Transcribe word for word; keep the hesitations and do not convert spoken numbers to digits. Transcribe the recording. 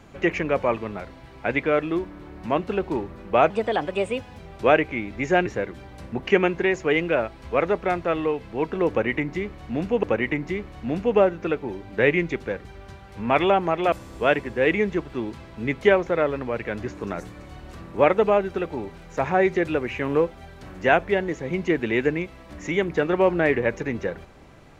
ప్రత్యక్షంగా పాల్గొన్నారు. అధికారులు, మంత్రులకు బాధ్యతలు అందజేసి వారికి దిశానిశారు. ముఖ్యమంత్రే స్వయంగా వరద ప్రాంతాల్లో బోటులో పర్యటించి ముంపు పర్యటించి ముంపు బాధితులకు ధైర్యం చెప్పారు. మరలా మరలా వారికి ధైర్యం చెబుతూ నిత్యావసరాలను వారికి అందిస్తున్నారు. వరద బాధితులకు సహాయ చర్యల విషయంలో జాప్యాన్ని సహించేది లేదని సీఎం చంద్రబాబు నాయుడు హెచ్చరించారు.